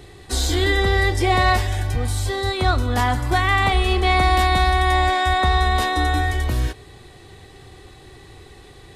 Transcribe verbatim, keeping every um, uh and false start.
世界不是用来毁灭。